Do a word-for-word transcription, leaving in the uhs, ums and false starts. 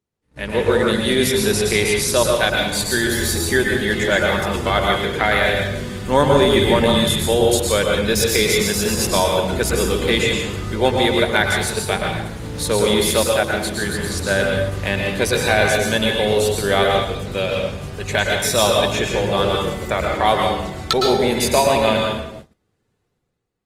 And what we're going to use in this case is self-tapping screws to secure the gear track onto the body of the kayak. Normally you'd want to use bolts, but in this case, in this install, because of the location, we won't be able to access the back. So we'll use self-tapping screws instead, and because it has many holes throughout the, the, the track itself, it should hold on without a problem. What we'll be installing on